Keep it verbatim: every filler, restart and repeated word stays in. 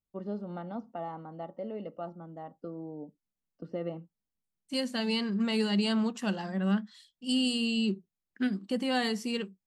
recursos humanos para mandártelo y le puedas mandar tu, tu C V. Sí, está bien, me ayudaría mucho, la verdad. Y, mm, ¿qué te iba a decir?